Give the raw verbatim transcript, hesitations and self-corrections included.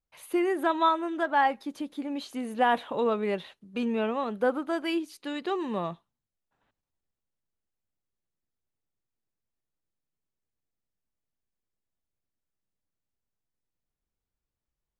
Senin zamanında belki çekilmiş diziler olabilir. Bilmiyorum ama Dadı Dadı'yı hiç duydun mu?